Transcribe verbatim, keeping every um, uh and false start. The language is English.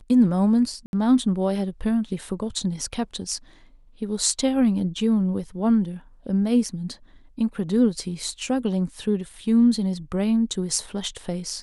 In the moment, the mountain boy had apparently forgotten his captors. He was staring at June with wonder, amazement, incredulity struggling through the fumes in his brain to his flushed face.